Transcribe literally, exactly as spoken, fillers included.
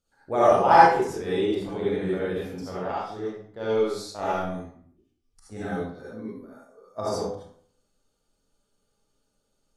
where I'd like it to be is probably going to be very different to where it actually goes. Um, you know, um, as a